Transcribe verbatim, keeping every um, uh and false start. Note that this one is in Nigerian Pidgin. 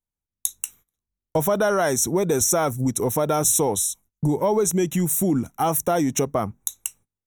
Ofada rice wey dey serve with ofada sauce go always make you full after you chop am.